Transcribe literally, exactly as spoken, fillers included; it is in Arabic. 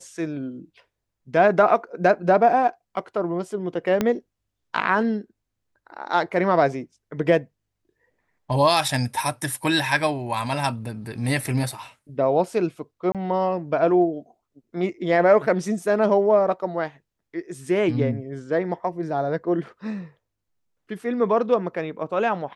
ممثل ده ده أك... ده ده بقى اكتر ممثل متكامل عن ع- كريم عبد العزيز بجد. هو عشان اتحط في كل حاجة وعملها ب مية في المية صح. ده واصل في القمة بقاله مي... يعني بقاله خمسين سنة هو رقم واحد. ازاي امم يعني ازاي محافظ على ده كله؟ في فيلم برضو اما كان يبقى طالع